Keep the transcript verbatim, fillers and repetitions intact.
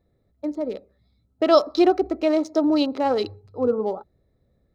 En serio. Pero quiero que te quede esto muy en claro y